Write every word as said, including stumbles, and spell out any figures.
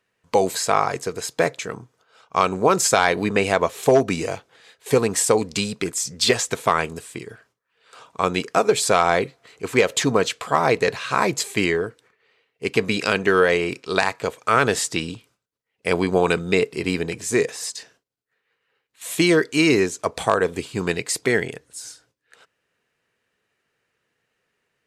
both sides of the spectrum. On one side, we may have a phobia, feeling so deep it's justifying the fear. On the other side, if we have too much pride that hides fear, it can be under a lack of honesty, and we won't admit it even exists. Fear is a part of the human experience.